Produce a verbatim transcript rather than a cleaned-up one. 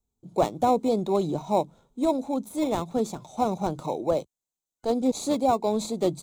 管道变多以后，用户自然会想换换口味。根据市调公司的